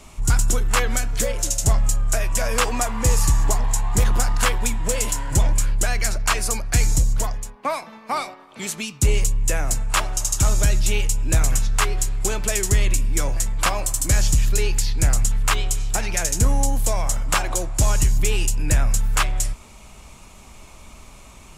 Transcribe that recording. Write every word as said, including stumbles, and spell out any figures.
I put red in my dress, walk. I got hit with my miss, walk. Nigga pop great, we win, walk. Man, I got some ice on my ankle, walk. Huh, huh. Used to be dead down, house by jet now. We don't play radio, don't master flicks now. I just got a new farm, about to go party Vietnam.